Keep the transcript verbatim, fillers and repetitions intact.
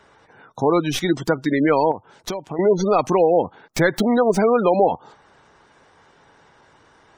걸어주시길 부탁드리며 저 박명수는 앞으로 대통령상을 넘어